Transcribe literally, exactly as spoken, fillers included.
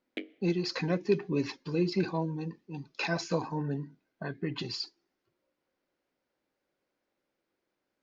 It is connected with Blasieholmen and Kastelholmen by bridges.